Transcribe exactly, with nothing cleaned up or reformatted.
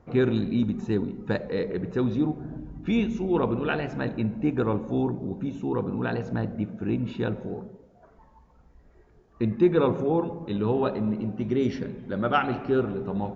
كيرل الاي بتساوي بتساوي زيرو. في صوره بنقول عليها اسمها الانتجرال فورم، وفي صوره بنقول عليها اسمها الديفرنشال فورم. انتجرال فورم اللي هو ان انتجريشن لما بعمل كيرل، طب ما